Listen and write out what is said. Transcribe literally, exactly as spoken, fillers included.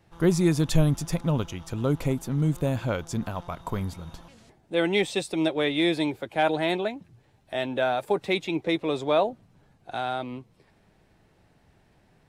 Graziers are turning to technology to locate and move their herds in outback Queensland. They're a new system that we're using for cattle handling and uh, for teaching people as well. Um,